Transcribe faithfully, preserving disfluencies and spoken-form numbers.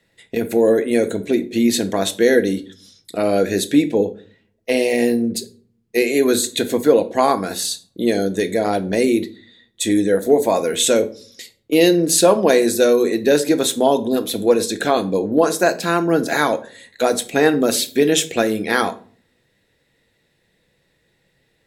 and for, you know, complete peace and prosperity of his people. And it was to fulfill a promise, you know, that God made to their forefathers. So in some ways, though, it does give a small glimpse of what is to come. But once that time runs out, God's plan must finish playing out.